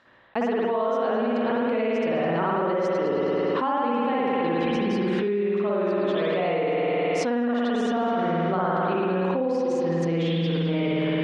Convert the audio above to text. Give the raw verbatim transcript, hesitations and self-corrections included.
As it was, I leaned and gazed at her and unmolested, hardly faith the pities of food and clothes which I gave, so much to suffer in blood, even the coarsest sensations of men,